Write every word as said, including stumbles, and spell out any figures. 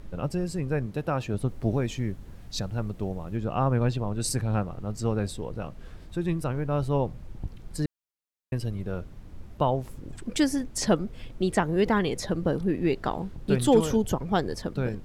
然后这些事情在你在大学的时候不会去想那么多嘛，就觉得啊没关系嘛，我就试看看嘛，然后之后再说这样。所以就你长越大的时候，这变成你的包袱，就是成你长越大，你的成本会越高，你做出转换的成本。对。